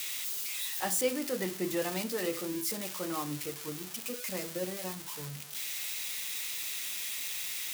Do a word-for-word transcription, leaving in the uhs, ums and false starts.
A seguito del peggioramento delle condizioni economiche e politiche crebbero i rancori.